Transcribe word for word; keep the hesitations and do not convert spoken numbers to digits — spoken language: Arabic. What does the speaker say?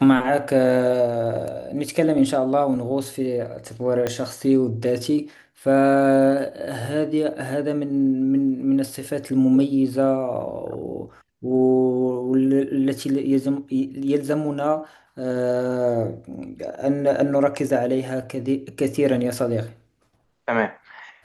معك آه، نتكلم إن شاء الله ونغوص في التطوير الشخصي والذاتي. فهذه هذا من من من الصفات المميزة والتي يلزم يلزمنا آه، أن أن نركز عليها كذي- كثيرا يا صديقي. تمام.